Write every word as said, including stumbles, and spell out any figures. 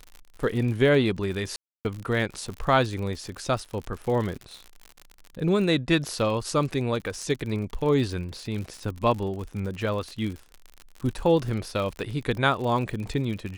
for invariably they spoke of Grant's surprisingly successful performance. And when they did so, something like a sickening poison seemed to bubble within the jealous youth, who told himself that he could not long continue to